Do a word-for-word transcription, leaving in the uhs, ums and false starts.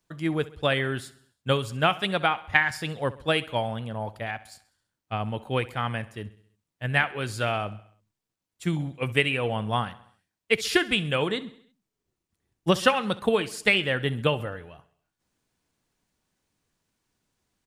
argue with players, knows nothing about passing or play calling, in all caps, uh, McCoy commented. And that was uh, to a video online. It should be noted, LeSean McCoy's stay there didn't go very well.